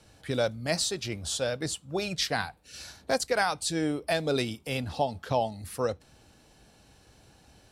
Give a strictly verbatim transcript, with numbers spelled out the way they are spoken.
popular messaging service WeChat. Let's get out to Emily in Hong Kong for a